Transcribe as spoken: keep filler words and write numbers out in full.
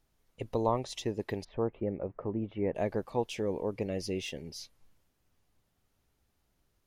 It belongs to the consortium of collegiate agricultural organizations.